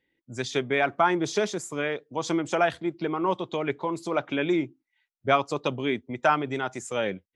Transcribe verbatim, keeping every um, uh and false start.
זה שב-אלפיים ושש עשרה ראש הממשלה החליט למנות אותו לקונסול הכללי בארצות הברית, מטעם מדינת ישראל.